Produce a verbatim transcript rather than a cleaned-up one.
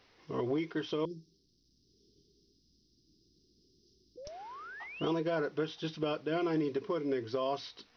or a week or so. I only got it just about done. I need to put an exhaust